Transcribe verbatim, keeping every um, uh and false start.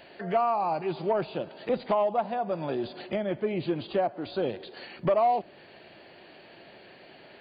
God is worshipped. It's called the heavenlies in Ephesians chapter six. But all